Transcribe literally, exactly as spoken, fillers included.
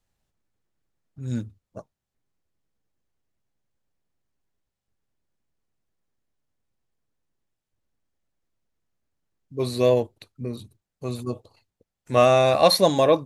امم. بالظبط بز- بالظبط. ما اصلا مرض